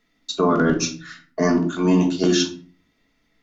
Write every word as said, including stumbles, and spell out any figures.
storage, and communication.